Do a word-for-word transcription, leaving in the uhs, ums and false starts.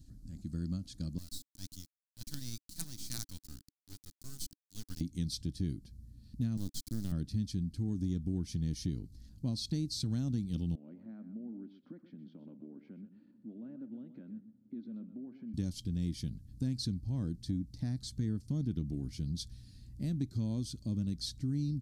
Thank you very much. God bless. Thank you. Attorney Kelly Shackelford with the First Liberty Institute. Now let's turn our attention toward the abortion issue. While states surrounding Illinois have more restrictions on abortion, the land of Lincoln is an abortion destination, thanks in part to taxpayer-funded abortions and because of an extreme